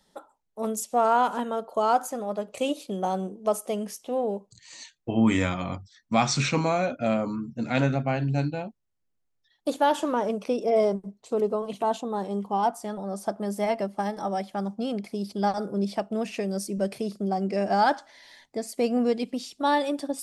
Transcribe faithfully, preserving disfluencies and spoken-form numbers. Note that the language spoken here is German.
Und zwar einmal Kroatien oder Griechenland. Was denkst du? Oh ja. Warst du schon mal ähm, in einer der beiden Länder? Ich war schon mal in Grie äh, Entschuldigung, ich war schon mal in Kroatien und es hat mir sehr gefallen, aber ich war noch nie in Griechenland und ich habe nur Schönes über Griechenland gehört. Deswegen würde ich mich mal interessieren.